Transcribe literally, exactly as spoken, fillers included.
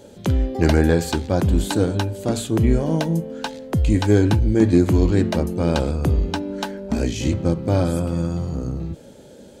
Ne me laisse pas tout seul face aux lions qui veulent me dévorer, papa. Agis, papa.